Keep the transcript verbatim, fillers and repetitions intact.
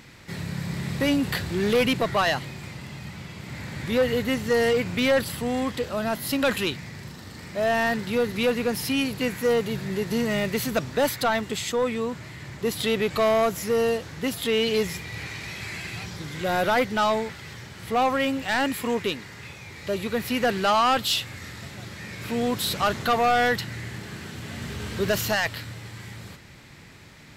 Pink lady papaya. It is uh, it bears fruit on a single tree, and you, as you can see, it is uh, this is the best time to show you this tree, because uh, this tree is uh, right now flowering and fruiting. So you can see the large fruits are covered with a sack.